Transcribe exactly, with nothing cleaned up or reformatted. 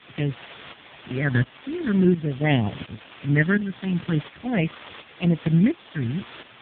Because, yeah, the theater moves around. It's never in the same place twice, and it's a mystery